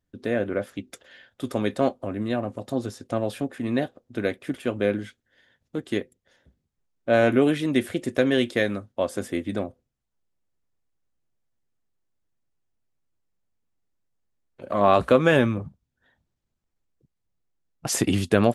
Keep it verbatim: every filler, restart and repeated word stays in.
de terre et de la frite, tout en mettant en lumière l'importance de cette invention culinaire de la culture belge. Ok. Euh, l'origine des frites est américaine. Oh, ça c'est évident. Ah, quand même. Ah, c'est évidemment